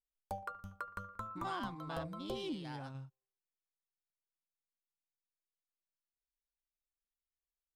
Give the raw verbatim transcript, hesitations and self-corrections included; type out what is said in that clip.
Mamma mia!